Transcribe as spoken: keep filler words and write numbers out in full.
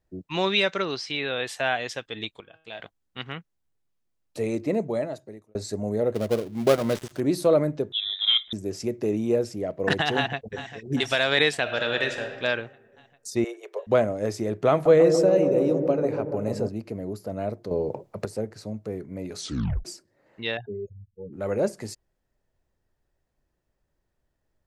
Movie ha producido esa, esa película, claro. Ujú. Sí, tiene buenas películas ese movie, ahora que me acuerdo. Bueno, me suscribí solamente de siete días y aproveché un poco del Y COVID. para ver esa, para ver esa, claro. Sí, y po- bueno, es decir, el plan fue esa y de ahí un par de japonesas vi que me gustan harto, a pesar que son pe- medio sucias. Ya. Eh, La verdad es que sí,